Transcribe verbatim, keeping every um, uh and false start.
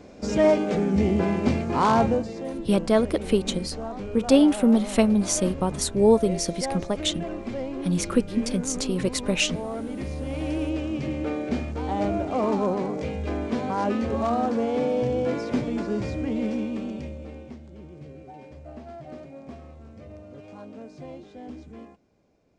He had delicate features, redeemed from effeminacy by the swarthiness of his complexion and his quick intensity of expression.